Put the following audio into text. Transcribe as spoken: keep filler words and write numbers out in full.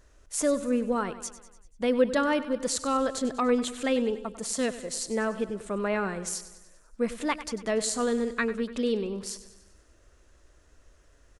silvery white. They were dyed with the scarlet and orange flaming of the surface, now hidden from my eyes, reflected those sullen and angry gleamings.